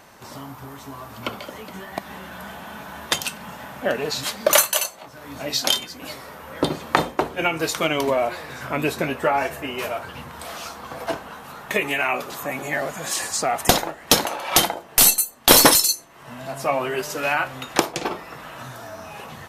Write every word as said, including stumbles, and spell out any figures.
There it is. Nice and easy. And I'm just going to uh, I'm just going to drive the uh, pinion out of the thing here with a soft hammer. That's all there is to that.